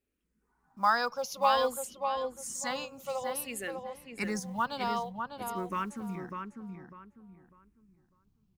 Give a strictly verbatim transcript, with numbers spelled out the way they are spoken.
Mario Cristobal, Mario Cristobal is saying for the whole season, it is one and oh. Let's move on from here. Move on from here.